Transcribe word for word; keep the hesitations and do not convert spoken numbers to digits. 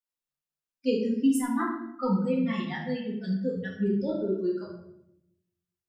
Kể từ khi ra mắt, cổng game này đã gây được ấn tượng đặc biệt tốt đối với cộng